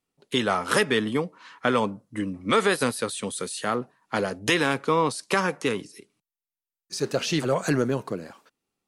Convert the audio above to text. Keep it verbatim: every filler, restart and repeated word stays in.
et la rébellion allant d'une mauvaise insertion sociale à la délinquance caractérisée. Cette archive, alors, elle me met en colère.